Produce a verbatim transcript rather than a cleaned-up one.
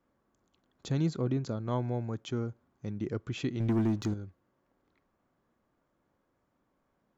Chinese audiences are now more mature and they appreciate individualism